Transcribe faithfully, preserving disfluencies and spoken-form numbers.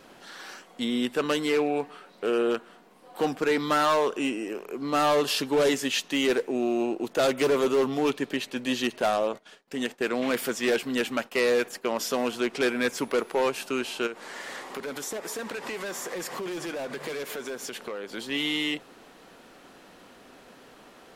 E também eu uh, comprei mal, e mal chegou a existir o, o tal gravador múltipista digital. Tinha que ter um e fazia as minhas maquetes com sons de clarinete superpostos. Portanto, sempre, sempre tive essa, essa curiosidade de querer fazer essas coisas. E